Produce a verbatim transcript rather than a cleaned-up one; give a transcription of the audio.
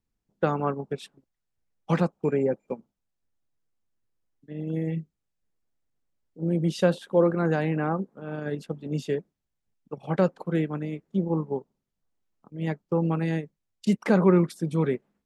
টা আমার মুখের সামনে হঠাৎ করেই একদম, মানে তুমি বিশ্বাস করো কিনা জানি না আহ, এইসব জিনিসে। তো হঠাৎ করে মানে কি বলবো, আমি একদম মানে চিৎকার করে উঠছি জোরে।